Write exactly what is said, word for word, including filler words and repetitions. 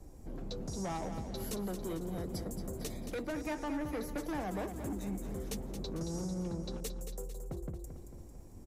Wow সুন্দর clean হয়েছে। এরপর কি আমরা ফেস প্যাক লাগাবো?